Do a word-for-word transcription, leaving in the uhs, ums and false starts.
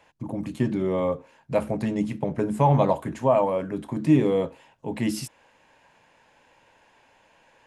plus compliqué de, euh, d'affronter une équipe en pleine forme, alors que tu vois, euh, de l'autre côté, euh, O K C